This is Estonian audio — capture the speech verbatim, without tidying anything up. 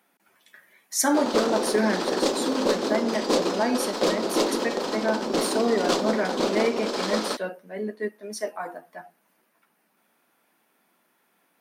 Samuti ollakse ühenduses Suurbritannia ja Malaisia finantsekspertidega, kes soovivad Norra kolleege finantstoote väljatöötamisel aidata.